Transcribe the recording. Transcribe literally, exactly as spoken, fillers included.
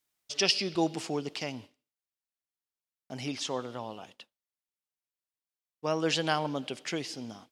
Just you go before the king and he'll sort it all out. Well, there's an element of truth in that.